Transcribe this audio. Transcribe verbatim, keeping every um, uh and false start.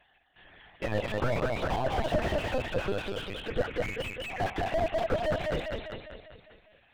in the spring, all